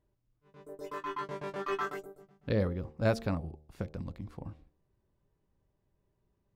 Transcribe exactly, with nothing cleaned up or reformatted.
There we go. That's kind of the effect I'm looking for.